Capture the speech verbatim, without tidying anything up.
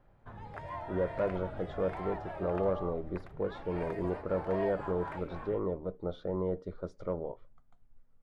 Я также хочу ответить на ложные, беспочвенные и неправомерные утверждения в отношении этих островов.